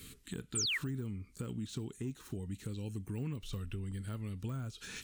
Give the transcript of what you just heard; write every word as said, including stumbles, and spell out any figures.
get the freedom that we so ache for because all the grown-ups are doing and having a blast.